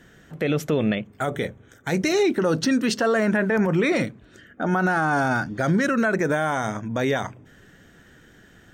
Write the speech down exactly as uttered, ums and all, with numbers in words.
తెలుస్తూ ఉన్నాయి. ఓకే, అయితే ఇక్కడ వచ్చిన ట్విస్టల్లో ఏంటంటే మురళి, మన గంభీర్ ఉన్నాడు కదా భయ్యా,